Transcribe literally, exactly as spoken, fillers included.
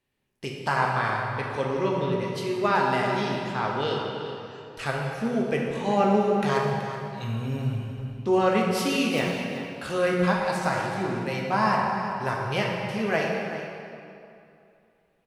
ติดตามมาเป็นคนร่วมมือเนี่ยชื่อว่าแลลี่คาร์เวอร์ทั้งคู่เป็นพ่อลูกกันตัวริชชี่เนี่ยเคยพักอาศัยอยู่ในบ้านหลังเนี้ยที่ไร